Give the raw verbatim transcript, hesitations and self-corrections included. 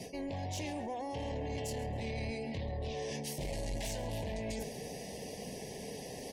What you want me to be, feeling so free.